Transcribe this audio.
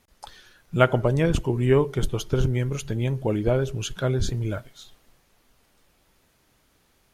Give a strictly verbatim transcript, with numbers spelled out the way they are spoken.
La compañía descubrió que estos tres miembros tenían cualidades musicales similares.